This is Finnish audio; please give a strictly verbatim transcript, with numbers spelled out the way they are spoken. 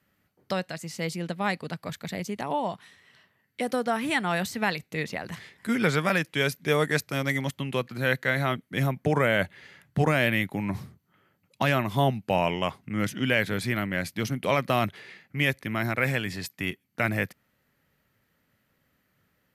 toivottavasti se ei siltä vaikuta, koska se ei siitä ole. Ja tota, hienoa, jos se välittyy sieltä. Kyllä se välittyy ja sitten oikeastaan jotenkin musta tuntuu, että se ehkä ihan, ihan puree, puree niin kuin ajan hampaalla myös yleisöä siinä mielessä, että jos nyt aletaan miettimään ihan rehellisesti tämän hetken